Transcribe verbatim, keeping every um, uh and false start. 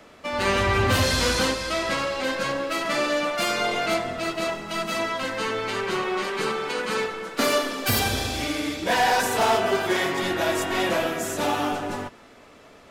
Verde da esperança.